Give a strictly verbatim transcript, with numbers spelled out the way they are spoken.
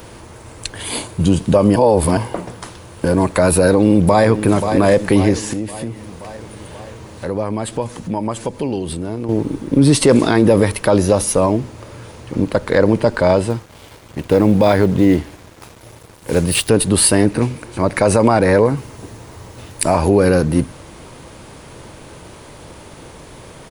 do, da minha avó, né? Era uma casa, era um bairro que na, na época em Recife era o bairro mais, mais populoso, né? Não, não existia ainda a verticalização, muita, era muita casa, então era um bairro de, era distante do centro, chamado Casa Amarela, a rua era de